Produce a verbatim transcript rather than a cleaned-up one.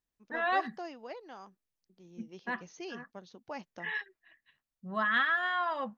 propuesto y bueno, y dije que sí, por supuesto. ¡Wow!